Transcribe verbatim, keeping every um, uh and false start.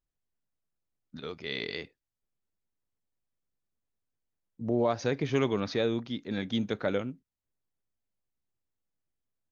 Lo que... Buah, ¿sabés que yo lo conocí a Duki en el quinto escalón?